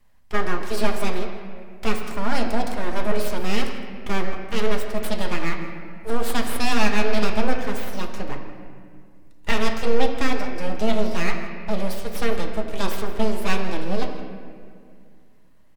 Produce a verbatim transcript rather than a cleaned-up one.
Pendant plusieurs années, Castro et d'autres révolutionnaires, comme Ernesto Che Guevara, vont chercher à ramener la démocratie à Cuba. Avec une méthode de guérilla et le soutien des populations paysannes de l'île,